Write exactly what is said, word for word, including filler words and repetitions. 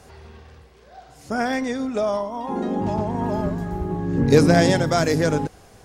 Thank you, Lord. Is there anybody here today?